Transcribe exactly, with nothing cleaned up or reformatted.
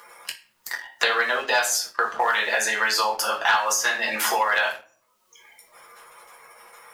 There were no deaths reported as a result of Allison in Florida.